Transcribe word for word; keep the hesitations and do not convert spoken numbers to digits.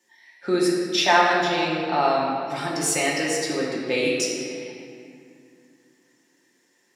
who's challenging um, Ron DeSantis to a debate.